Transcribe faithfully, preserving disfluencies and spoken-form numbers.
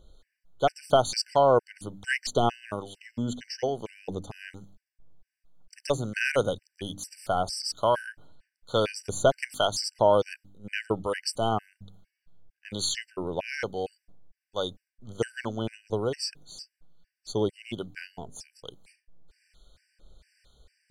got fast car breaks down or lose control all the time, it doesn't matter that you beat the fastest car, because the second fastest car that never breaks down and is super reliable, like, they're going to win the races. So, like, you need a balance. Like,